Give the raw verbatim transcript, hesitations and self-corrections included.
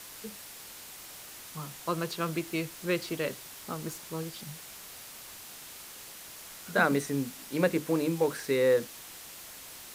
Ma, odmah će vam biti veći red. A, mislim, logično. Da, mislim, imati pun inbox je